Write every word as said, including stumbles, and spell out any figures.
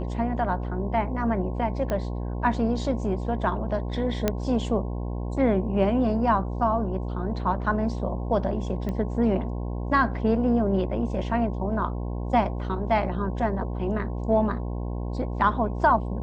穿越到了唐代，那么你在这个二十一世纪所掌握的知识技术是远远要高于唐朝他们所获得一些知识资源，那可以利用你的一些商业头脑，在唐代然后赚得盆满钵满，然后造福